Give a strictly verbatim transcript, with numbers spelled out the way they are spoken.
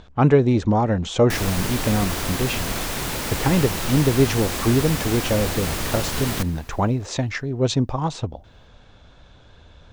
Under these modern social and economic conditions, the kind of individual freedom to which I had been accustomed in the twentieth century was impossible.